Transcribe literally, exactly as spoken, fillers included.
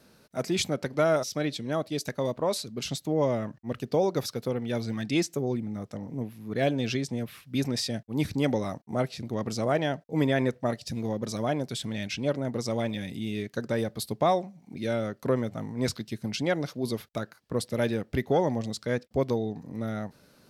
Отлично. Тогда, смотрите, у меня вот есть такой вопрос. Большинство маркетологов, с которыми я взаимодействовал именно там, ну, в реальной жизни, в бизнесе, у них не было маркетингового образования. У меня нет маркетингового образования, то есть у меня инженерное образование. И когда я поступал, я, кроме там нескольких инженерных вузов, так просто ради прикола, можно сказать, подал на